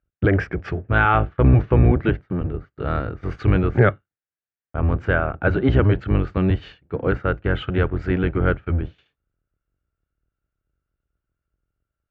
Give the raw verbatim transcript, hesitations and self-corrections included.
längst gezogen. Ja, verm- vermutlich zumindest. Ja, es ist zumindest. Ja. Wir haben uns ja, also ich habe mich zumindest noch nicht geäußert. Gershon Yabusele gehört für mich